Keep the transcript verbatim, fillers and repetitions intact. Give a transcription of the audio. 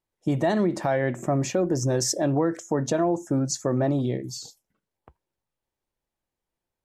He then retired from show business and worked for General Foods for many years.